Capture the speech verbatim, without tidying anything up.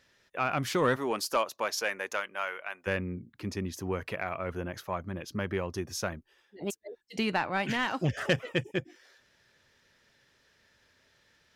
I'm sure everyone starts by saying they don't know and then continues to work it out over the next five minutes. Maybe I'll do the same. I need to do that right now.